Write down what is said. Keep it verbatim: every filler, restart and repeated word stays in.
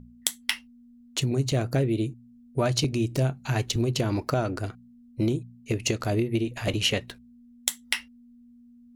kimwe cya kabiri wakigita aha kimwe cya mukaaga ni ebicweka bibiri ahari ishatu.